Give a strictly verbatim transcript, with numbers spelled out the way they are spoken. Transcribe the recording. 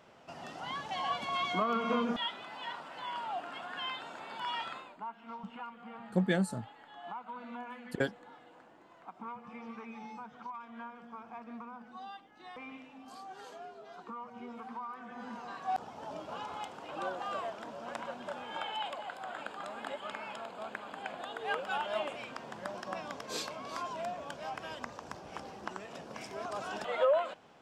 London. National champion. Confiança. Madeline Merrick. Good. Approaching the first climb now for Edinburgh. Approaching the climb.